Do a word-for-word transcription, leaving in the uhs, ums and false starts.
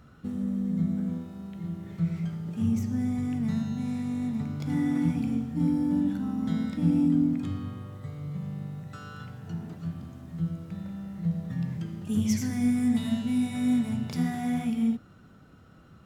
These when I'm in a tired